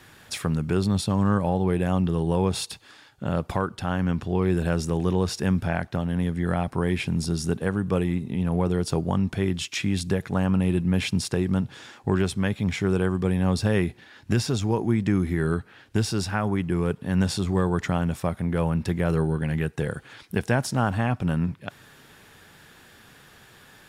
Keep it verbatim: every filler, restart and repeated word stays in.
It's from the business owner all the way down to the lowest uh, part-time employee that has the littlest impact on any of your operations, is that everybody, you know, whether it's a one-page cheese deck laminated mission statement or just making sure that everybody knows, hey, this is what we do here, this is how we do it, and this is where we're trying to fucking go, and together we're going to get there. If that's not happening...